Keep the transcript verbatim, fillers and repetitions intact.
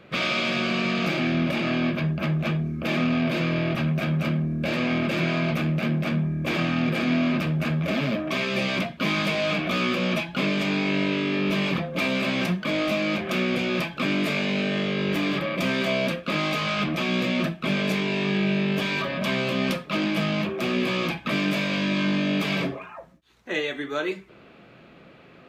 Hey everybody,